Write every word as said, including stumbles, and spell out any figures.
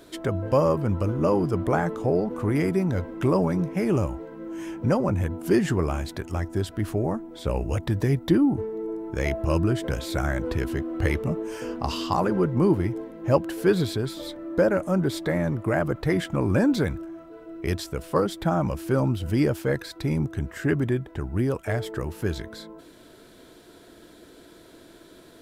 above and below the black hole, creating a glowing halo. No one had visualized it like this before, so what did they do? They published a scientific paper. A Hollywood movie helped physicists better understand gravitational lensing. It's the first time a film's V F X team contributed to real astrophysics.